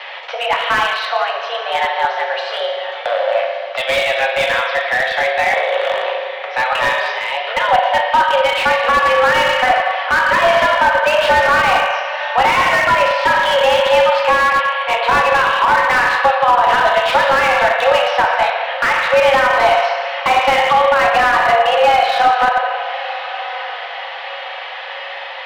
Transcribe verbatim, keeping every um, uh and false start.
to be the highest scoring team the N F L's ever seen. Did we, is that the announcer curse right there? Is that what happened? No, it's the fucking Detroit Poppy Lions curse. I'll tell you something about the Detroit Lions. When everybody's sucking Dave Campbell's cock and talking about hard knocks football and how the Detroit Lions are doing something, I tweeted out this. I said, oh my god, the media is so fucking...